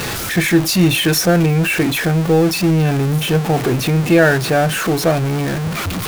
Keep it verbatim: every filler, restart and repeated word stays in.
这是继十三陵水泉沟纪念林之后北京第二家树葬陵园。